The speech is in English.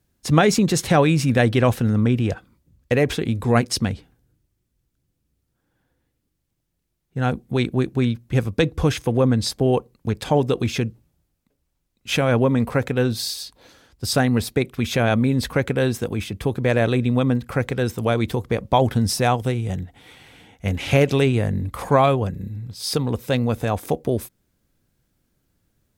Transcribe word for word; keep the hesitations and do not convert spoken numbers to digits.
It's amazing just how easy they get off in the media. It absolutely grates me. You know, we, we, we have a big push for women's sport. We're told that we should show our women cricketers the same respect we show our men's cricketers, that we should talk about our leading women cricketers the way we talk about Bolt and Southey and and Hadley and Crowe, and similar thing with our football.